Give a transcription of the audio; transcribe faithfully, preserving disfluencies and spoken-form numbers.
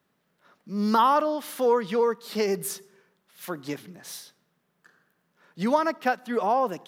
Model for your kids forgiveness. You want to cut through all the